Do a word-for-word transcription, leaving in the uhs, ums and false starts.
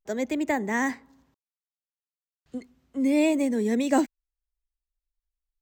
止めてみたんだ。ね、ねーねの闇が